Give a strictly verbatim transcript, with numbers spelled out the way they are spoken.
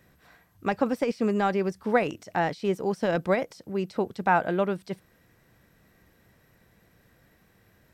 My conversation with Nadia was great. Uh, she is also a Brit. We talked about a lot of different